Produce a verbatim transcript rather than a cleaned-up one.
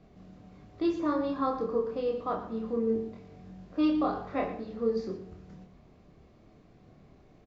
please tell me how to cook Claypot Bee Hoon Claypot Crab Bee Hoon Soup